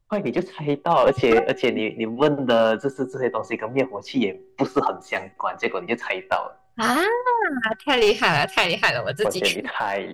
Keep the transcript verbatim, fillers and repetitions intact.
哎，你就猜到，而且而且你你问的就是这些东西跟灭火器也不是很相关，结果你就猜到了啊！太厉害了，太厉害了，我自己我觉得你太